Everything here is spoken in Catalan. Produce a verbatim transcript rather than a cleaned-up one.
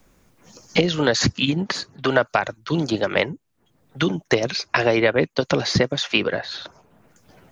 És un esquinç d'una part d'un lligament d'un terç a gairebé totes les seves fibres.